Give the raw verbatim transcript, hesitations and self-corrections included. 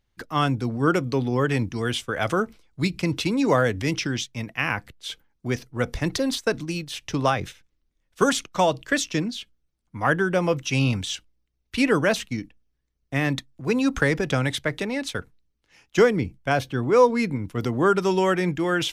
On the word of the Lord endures forever, we continue our adventures in Acts with repentance that leads to life. First called Christians, martyrdom of James, Peter rescued, and when you pray but don't expect an answer. Join me, Pastor Will Whedon, for the word of the Lord endures